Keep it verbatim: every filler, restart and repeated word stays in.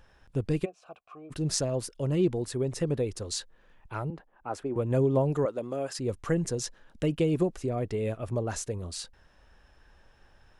The bigots had proved themselves unable to intimidate us, and, as we were no longer at the mercy of printers, they gave up the idea of molesting us.